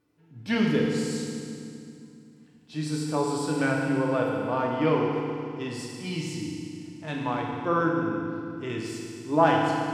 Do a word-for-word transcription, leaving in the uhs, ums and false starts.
Do this. Jesus tells us in Matthew eleven, my yoke is easy and my burden is light.